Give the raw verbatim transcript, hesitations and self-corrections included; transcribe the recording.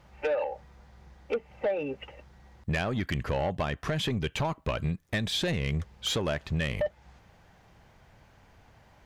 Still. Is saved. Now you can call by pressing the talk button and saying select name.